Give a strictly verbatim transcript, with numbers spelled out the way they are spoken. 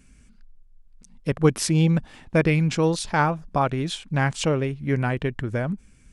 It would seem that angels have bodies naturally united to them,